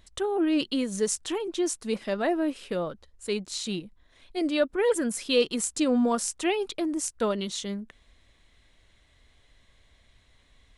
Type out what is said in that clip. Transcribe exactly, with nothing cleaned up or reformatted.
"Story is the strangest we have ever heard," said she, "and your presence here is still more strange and astonishing."